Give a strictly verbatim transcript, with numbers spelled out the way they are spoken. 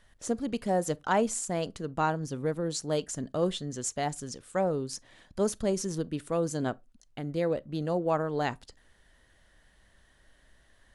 simply because if ice sank to the bottoms of rivers, lakes, and oceans as fast as it froze, those places would be frozen up, and there would be no water left.